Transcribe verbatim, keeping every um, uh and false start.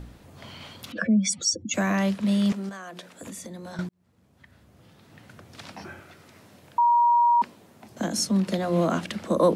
Crisps drive me mad at the cinema. That's something I won't have to put up